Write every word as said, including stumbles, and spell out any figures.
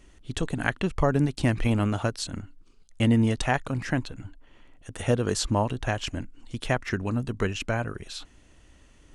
He took an active part in the campaign on the Hudson, and in the attack on Trenton. At the head of a small detachment, he captured one of the British batteries.